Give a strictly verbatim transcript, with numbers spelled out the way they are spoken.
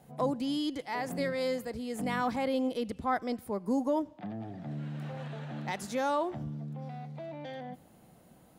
OD'd as there is that he is now heading a department for Google. That's Joe.